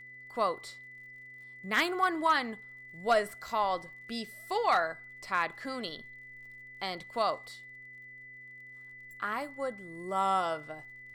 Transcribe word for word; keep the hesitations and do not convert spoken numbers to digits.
Quote, nine one one was called before Todd Cooney. End quote. I would love